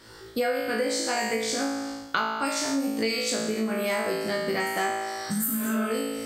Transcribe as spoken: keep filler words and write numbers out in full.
यावेळी प्रदेश कार्याध्यक्ष आप्पाशा मित्रे, शब्बीर मणियार, वैजनाथ बिराजदार,